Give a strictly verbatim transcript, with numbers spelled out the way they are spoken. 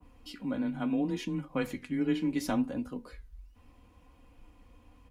um einen harmonischen, häufig lyrischen Gesamteindruck.